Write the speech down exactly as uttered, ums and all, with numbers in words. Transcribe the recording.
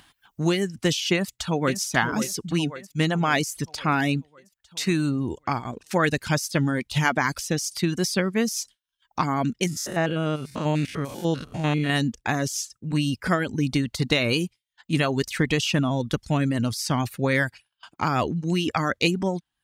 With the shift towards SaaS, we minimize the time to uh, for the customer to have access to the service. Um, instead of going through full deployment as we currently do today, you know, with traditional deployment of software, uh, we are able